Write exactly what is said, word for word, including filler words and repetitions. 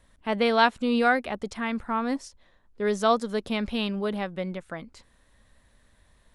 Had they left New York at the time promised, the result of the campaign would have been different.